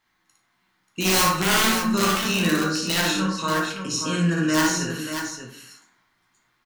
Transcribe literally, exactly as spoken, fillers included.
The Alverne Volcanoes National Park is in the massif.